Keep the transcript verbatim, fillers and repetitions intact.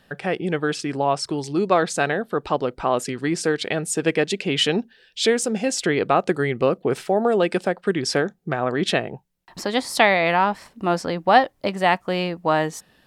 Marquette University Law School's Lubar Center for Public Policy Research and Civic Education shares some history about the Green Book with former Lake Effect producer Mallory Chang. So just to start it off, mostly, what exactly was